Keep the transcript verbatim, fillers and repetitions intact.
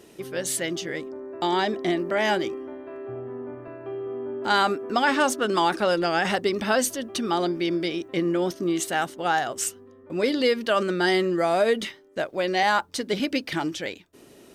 twenty-first century. I'm Anne Browning. Um, my husband Michael and I had been posted to Mullumbimby in North New South Wales, and we lived on the main road that went out to the hippie country.